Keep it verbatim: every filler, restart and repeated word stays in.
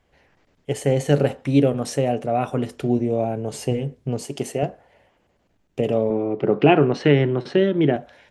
ese, ese respiro, no sé, al trabajo, al estudio, a no sé, no sé qué sea. Pero, pero claro, no sé, no sé, mira.